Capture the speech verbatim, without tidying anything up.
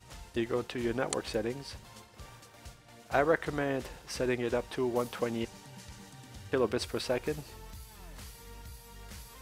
You go to your network settings. I recommend setting it up to one hundred twenty kilobits per second.